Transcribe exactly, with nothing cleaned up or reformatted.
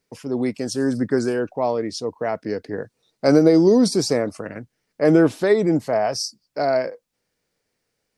for the weekend series because the air quality is so crappy up here. And then they lose to San Fran, and they're fading fast. Uh,